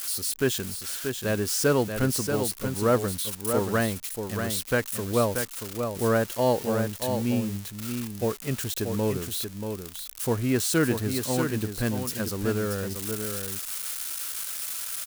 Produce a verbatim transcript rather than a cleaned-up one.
suspicion, suspicion that is settled that principles, is settled of, reverence of reverence for rank, for and rank, respect for and wealth, respect for wealth were at all were at all to mean, to mean or interested or motives. Interested motives. For he asserted, for his, he asserted own his own independence as a literary. As a literary